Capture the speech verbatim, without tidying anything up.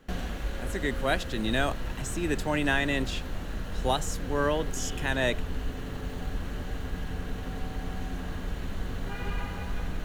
That's a good question. You know, I see the twenty-nine inch Plus worlds kind of